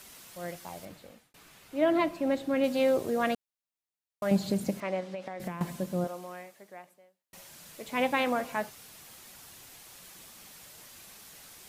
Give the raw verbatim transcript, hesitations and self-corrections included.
four to five inches. We don't have too much more to do. We want to keep points just to kind of make our graphs look a little more progressive. We're trying to find more calculations.